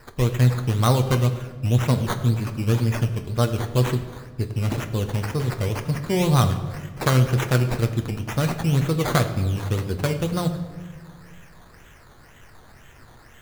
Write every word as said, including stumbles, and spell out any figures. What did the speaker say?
społeczeństwie. Mało tego, muszą istnieć, jeśli weźmie się pod uwagę sposób, w jaki nasze społeczeństwo zostało skonstruowane. Chciałem przedstawić szerokiej publiczności nieco dokładniej niż zazwyczaj pewną